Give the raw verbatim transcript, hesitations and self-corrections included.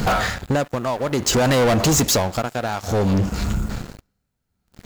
และผลออกว่าติดเชื้อในวันที่สิบสองกรกฎาคม